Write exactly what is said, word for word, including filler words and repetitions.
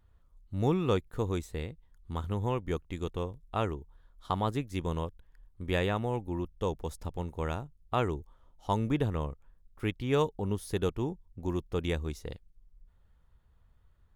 মূল লক্ষ্য হৈছে মানুহৰ ব্যক্তিগত আৰু সামাজিক জীৱনত ব্যায়ামৰ গুৰুত্ব উপস্থাপন কৰা, আৰু সংবিধানৰ তৃতীয় অনুচ্ছেদতো গুৰুত্ব দিয়া হৈছে।